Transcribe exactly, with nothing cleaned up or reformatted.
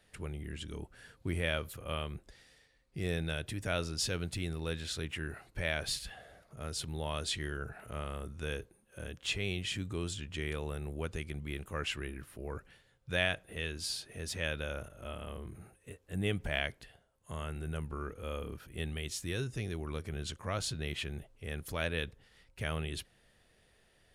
twenty years ago. We have, um, in uh, two thousand seventeen, the legislature passed uh, some laws here uh, that uh, change who goes to jail and what they can be incarcerated for. That has has had a um, an impact on the number of inmates. The other thing that we're looking at is across the nation, and Flathead County is